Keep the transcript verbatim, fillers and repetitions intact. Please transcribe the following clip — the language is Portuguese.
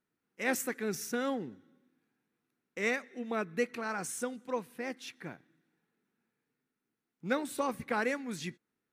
Esta canção é uma declaração profética. Não só ficaremos de